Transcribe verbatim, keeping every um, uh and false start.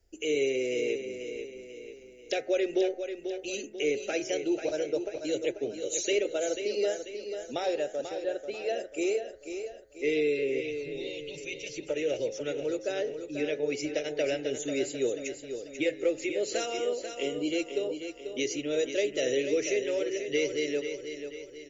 Eh, Tacuarembó y eh, Paysandú jugaron dos partidos, tres puntos. Cero para Artigas, magra actuación de Artigas, que eh, jugó dos fechas y perdió las dos, una como local y una como visitante, hablando en sub dieciocho. Y el próximo sábado, en directo, diecinueve treinta, desde el Goyenol, desde lo